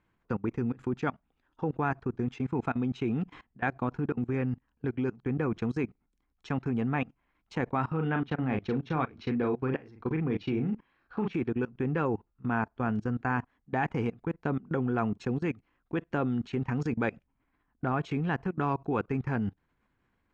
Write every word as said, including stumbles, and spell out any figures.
Tổng Bí thư Nguyễn Phú Trọng, hôm qua Thủ tướng Chính phủ Phạm Minh Chính đã có thư động viên lực lượng tuyến đầu chống dịch. Trong thư nhấn mạnh, trải qua hơn năm trăm ngày chống chọi chiến đấu với đại dịch covid mười chín, không chỉ lực lượng tuyến đầu mà toàn dân ta đã thể hiện quyết tâm đồng lòng chống dịch, quyết tâm chiến thắng dịch bệnh. Đó chính là thước đo của tinh thần